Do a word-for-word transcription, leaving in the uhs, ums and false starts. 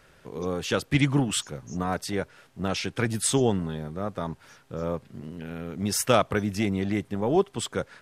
сейчас перегрузка на те наши традиционные, да, там, места проведения летнего отпуска,